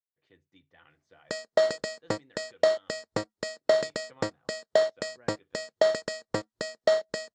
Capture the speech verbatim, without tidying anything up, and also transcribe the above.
kids deep down inside. Doesn't mean they're a good mom. I mean, come on now. So, right. Good thing.